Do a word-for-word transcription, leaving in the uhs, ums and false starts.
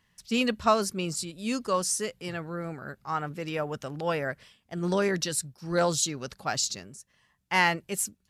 Being deposed means you, you go sit in a room or on a video with a lawyer, and the lawyer just grills you with questions. And it's